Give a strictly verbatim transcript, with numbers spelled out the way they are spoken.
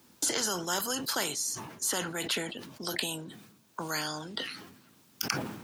"This is a lovely place," said Richard, looking round.